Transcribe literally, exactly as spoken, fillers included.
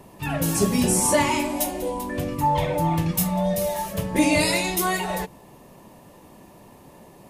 to be sad, be angry.